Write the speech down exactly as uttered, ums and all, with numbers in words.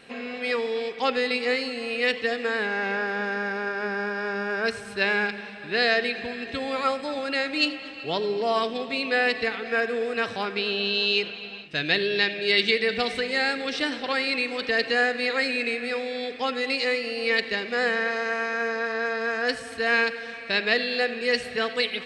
من قبل أن يتماسا ذلكم توعظون به والله بما تعملون خبير. فمن لم يجد فصيام شهرين متتابعين من قبل أن يتماسا فمن لم يستطع